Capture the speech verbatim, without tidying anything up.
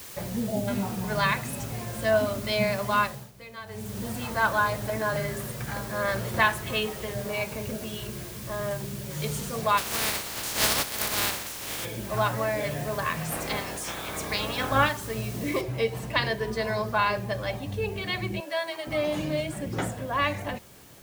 relaxed, so they're a lot. They're not as busy about life. They're not as um, fast-paced as America can be. Um, it's just a lot more, a lot more relaxed, and it's rainy a lot. So you, it's kind of the general vibe that like you can't get everything done in a day anyway. So just relax.